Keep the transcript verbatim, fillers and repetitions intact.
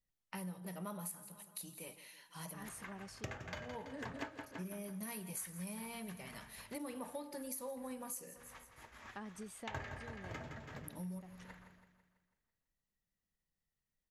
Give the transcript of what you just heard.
あの、なんかママさんとかに聞いて、ああ、でも、あ、素晴らしい。そうかもしれないですね、みたいな。でも今本当にそう思います。あ、実際じゅうねんうん、思経って。